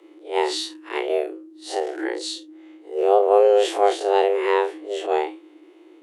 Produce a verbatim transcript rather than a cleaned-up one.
Yes, I do, said the prince, and the old woman was forced to let him have his way.